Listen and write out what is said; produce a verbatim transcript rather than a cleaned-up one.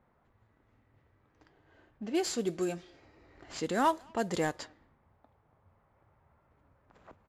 Две судьбы. Сериал подряд.